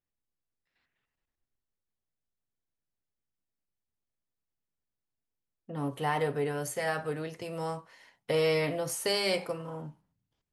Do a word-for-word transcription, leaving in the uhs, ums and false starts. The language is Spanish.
No, claro, pero o sea, por último, eh, no sé, como...